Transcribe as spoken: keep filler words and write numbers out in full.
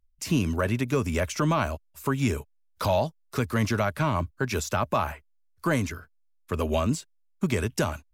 Team ready to go the extra mile for you. Call, click Grainger dot com, or just stop by. Grainger, for the ones who get it done.